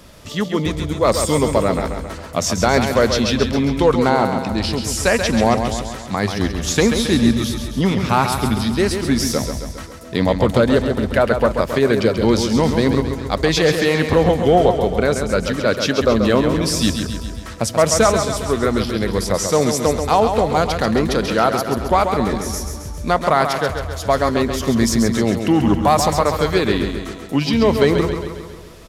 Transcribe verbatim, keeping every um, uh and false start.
Rio Bonito do Iguaçu, no Paraná. A cidade foi atingida por um tornado que deixou sete mortos, mais de oitocentos feridos e um rastro de destruição. Em uma portaria publicada quarta-feira, dia doze de novembro, a P G F N prorrogou a cobrança da dívida ativa da União no município. As parcelas dos programas de negociação estão automaticamente adiadas por quatro meses. Na prática, os pagamentos com vencimento em outubro passam para fevereiro. Os de novembro